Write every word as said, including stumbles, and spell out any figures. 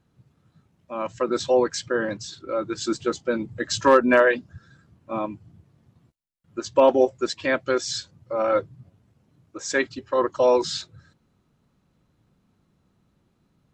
uh, for this whole experience. Uh, this has just been extraordinary. Um, this bubble, this campus, uh, the safety protocols,